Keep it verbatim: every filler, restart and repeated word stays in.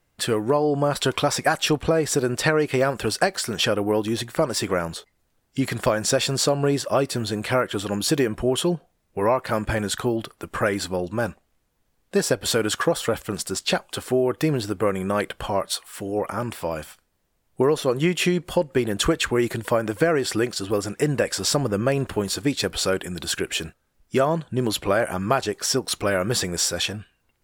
to a Rolemaster classic actual play set in Terry K. Amthor's excellent Shadow World using Fantasy Grounds. You can find session summaries, items and characters on Obsidian Portal, where our campaign is called The Praise of Old Men. This episode is cross-referenced as Chapter four, Demons of the Burning Night, Parts four and five. We're also on YouTube, Podbean and Twitch, where you can find the various links as well as an index of some of the main points of each episode in the description. Jan, Numel's player, and Magic, Silk's player, are missing this session.